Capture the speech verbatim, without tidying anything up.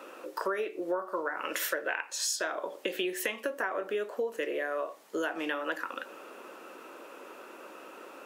great workaround for that. So if you think that that would be a cool video, let me know in the comments.